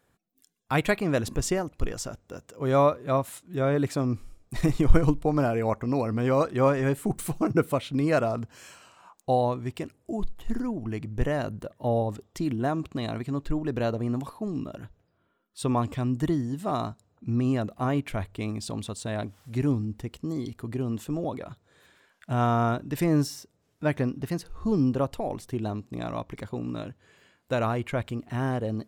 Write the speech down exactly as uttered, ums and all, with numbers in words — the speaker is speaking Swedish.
Eye tracking är väldigt speciellt på det sättet. Och jag, jag, jag är liksom, jag har hållit på med det här i arton år, men jag, jag, jag är fortfarande fascinerad av vilken otrolig bredd av tillämpningar, vilken otrolig bredd av innovationer som man kan driva med eye tracking som så att säga grundteknik och grundförmåga. Uh, det finns verkligen, det finns hundratals tillämpningar och applikationer där eye tracking är en